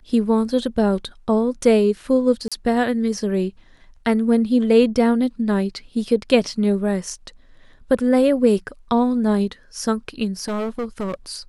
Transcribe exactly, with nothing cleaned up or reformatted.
He wandered about all day full of despair and misery, and when he lay down at night he could get no rest, but lay awake all night, sunk in sorrowful thoughts.